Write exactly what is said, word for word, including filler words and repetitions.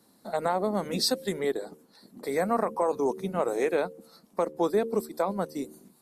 Anàvem a missa primera, que ja no recordo a quina hora era, per poder aprofitar el matí.